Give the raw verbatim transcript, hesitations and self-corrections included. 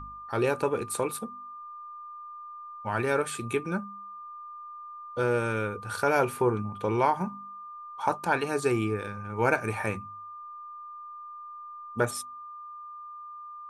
عليها طبقة صلصة وعليها رشة جبنة. آه، دخلها الفرن وطلعها، وحط عليها زي آه، ورق ريحان بس.